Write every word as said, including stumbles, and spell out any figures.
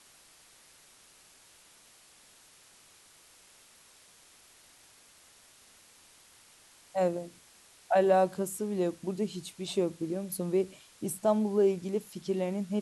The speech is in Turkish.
Evet. Alakası bile yok. Burada hiçbir şey yok biliyor musun? Ve İstanbul'la ilgili fikirlerinin